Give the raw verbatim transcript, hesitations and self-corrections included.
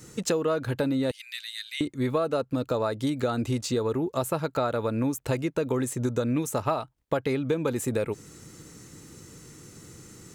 ಚೌರ ಘಟನೆಯ ಹಿನ್ನೆಲೆಯಲ್ಲಿ ವಿವಾದಾತ್ಮಕವಾಗಿ ಗಾಂಧೀಜಿಯವರು ಅಸಹಕಾರವನ್ನು ಸ್ಥಗಿತಗೊಳಿಸಿದುದನ್ನೂ ಸಹ ಪಟೇಲ್ ಬೆಂಬಲಿಸಿದರು.